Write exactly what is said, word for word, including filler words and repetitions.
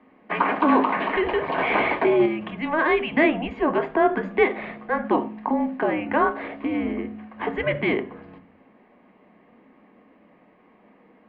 えー、木島愛理だいに章がスタートして、なんと今回が、えー、初めて